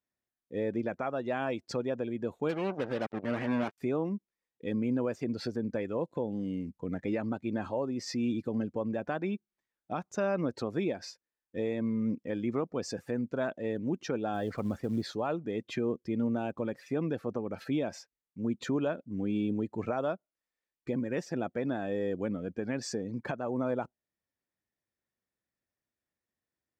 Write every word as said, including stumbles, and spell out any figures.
eh, dilatadas ya historias del videojuego desde la primera generación en mil novecientos setenta y dos con, con aquellas máquinas Odyssey y con el Pong de Atari hasta nuestros días. Eh, el libro pues se centra eh, mucho en la información visual. De hecho, tiene una colección de fotografías muy chula, muy, muy currada, que merece la pena eh, bueno, detenerse en cada una de las